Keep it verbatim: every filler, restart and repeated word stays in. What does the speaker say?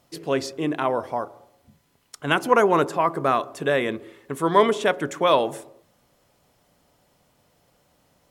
place in our heart. And that's what I want to talk about today. And, and for Romans chapter twelve,